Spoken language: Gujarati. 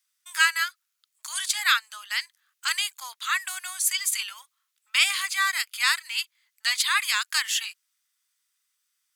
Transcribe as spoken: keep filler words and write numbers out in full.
તેલંગાના, ગુર્જર આંદોલન અને કૌભાંડોનો સિલસિલો બે હજાર અગિયારને દઝાડ્યા કરશે.